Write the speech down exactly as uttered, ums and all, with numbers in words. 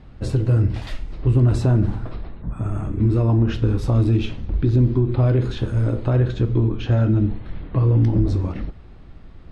Əsrdən Uzun Həsən imzalamışdı saziş. Bizim bu tarix tarixçə bu şəhərlə bağlanmamız var.